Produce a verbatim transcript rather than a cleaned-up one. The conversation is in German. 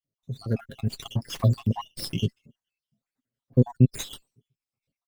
Und